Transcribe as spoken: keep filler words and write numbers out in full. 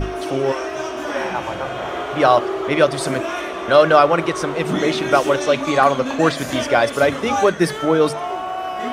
for maybe I'll maybe I'll do some no no I want to get some information about what it's like being out on the course with these guys. But I think what this boils